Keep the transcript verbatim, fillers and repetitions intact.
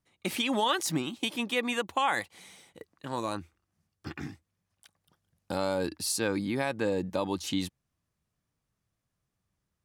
If he wants me, he can give me the part. Hold on. uh, so you had the double cheese...